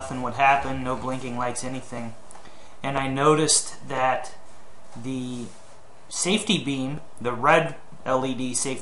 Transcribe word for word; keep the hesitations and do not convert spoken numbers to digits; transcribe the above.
nothing would happen, no blinking lights, anything. And I noticed that the safety beam, the red L E D safety